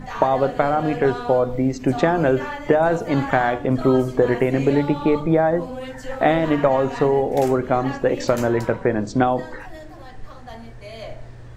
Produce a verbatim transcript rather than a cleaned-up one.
power parameters for these two channels does in fact improve the retainability K P Is, and it also overcomes the external interference. Now